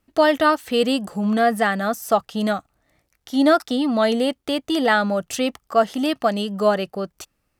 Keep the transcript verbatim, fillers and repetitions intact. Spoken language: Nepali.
एकपल्ट फेरि घुम्न जान सकिनँ किनकि मैले त्यति लामो ट्रिप कहिले पनि गरेको थिइनँ।